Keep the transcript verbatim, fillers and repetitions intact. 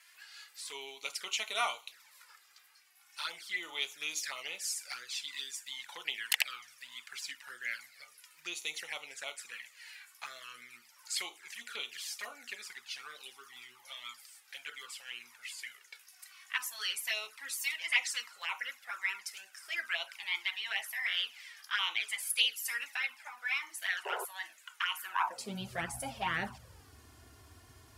So let's go check it out. I'm here with Liz Thomas. Uh, she is the coordinator of the Pursuit program. Uh, Liz, thanks for having us out today. Um, so if you could, just start and give us like a general overview of N W S R A and Pursuit. Absolutely. So Pursuit is actually a collaborative program between Clearbrook and N W S R A. Um, it's a state-certified program, so that was also an awesome opportunity for us to have.